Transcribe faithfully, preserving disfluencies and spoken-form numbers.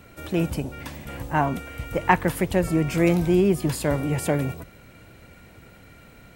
Plating. Um, the aqua fritters, you drain these, you serve, you're serving